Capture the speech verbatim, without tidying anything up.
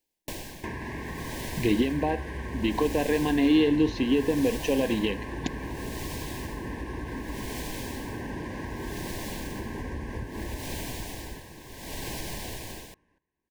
Gehienbat, bikote harremanei heldu zieten bertsolariek.